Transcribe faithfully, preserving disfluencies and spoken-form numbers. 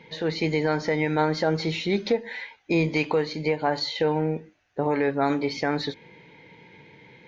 aussi des enseignements scientifiques et des considérations relevant des sciences.